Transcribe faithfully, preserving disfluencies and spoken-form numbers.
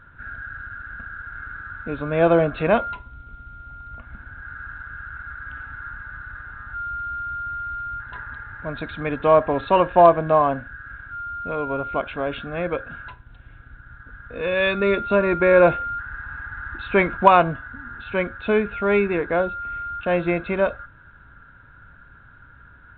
is on the other antenna. one sixty meter dipole, solid five and nine. A little bit of fluctuation there, but and there it's only about a strength one, strength two, three. There it goes. Change the antenna.